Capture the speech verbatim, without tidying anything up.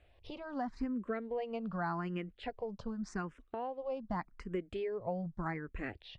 Peter left him grumbling and growling and chuckled to himself all the way back to the dear old briar patch.